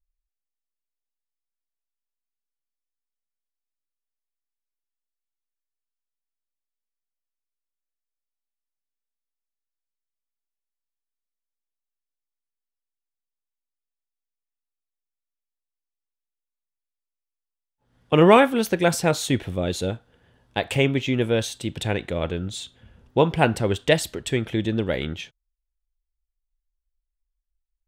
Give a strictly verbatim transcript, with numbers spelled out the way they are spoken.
On arrival as the Glasshouse supervisor at Cambridge University Botanic Gardens, one plant I was desperate to include in the range